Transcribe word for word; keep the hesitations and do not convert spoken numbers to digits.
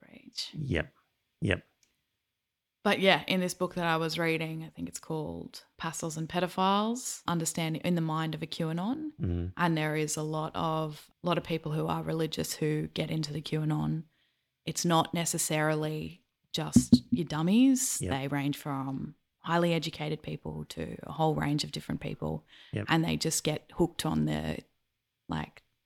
rage. Yep. Yep. But yeah, in this book that I was reading, I think it's called Pastels and Pedophiles, Understanding in the Mind of a QAnon. Mm-hmm. And there is a lot of a lot of people who are religious who get into the QAnon. It's not necessarily just your dummies. Yep. They range from highly educated people to a whole range of different people. Yep. And they just get hooked on the like